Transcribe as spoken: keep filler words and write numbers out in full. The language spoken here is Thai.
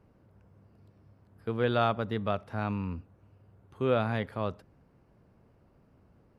คือเวลาปฏิบัติธรรมเพื่อให้เข้า